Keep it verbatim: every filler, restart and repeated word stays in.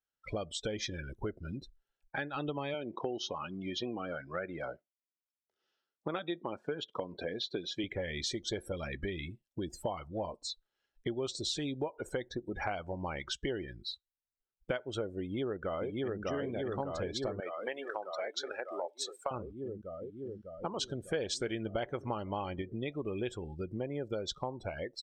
club station and equipment, and under my own call sign using my own radio. When I did my first contest as V K A six F L A B with five watts, it was to see what effect it would have on my experience. That was over a year ago. A year ago, during that contest, I made many contacts and had lots of fun. A year ago, a year ago. I must confess that in the back of my mind it niggled a little that many of those contacts